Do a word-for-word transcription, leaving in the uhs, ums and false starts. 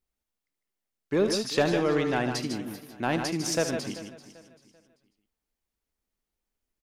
Built January nineteenth, nineteen seventy.